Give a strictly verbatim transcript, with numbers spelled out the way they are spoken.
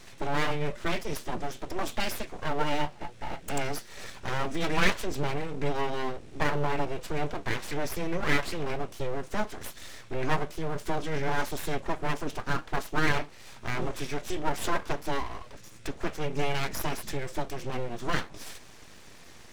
the way you create these filters, but the most basic way is uh, via the options menu below the bottom right of the three input box. You're going to see a new option labeled keyword filters. When you hover keyword filters, you'll also see a quick reference to Alt plus Y, uh, which is your keyboard shortcut to, to quickly gain access to your filters menu as well.